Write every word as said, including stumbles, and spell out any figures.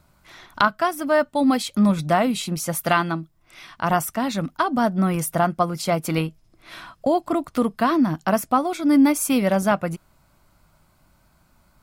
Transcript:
оказывая помощь нуждающимся странам. Расскажем об одной из стран-получателей. Округ Туркана, расположенный на северо-западе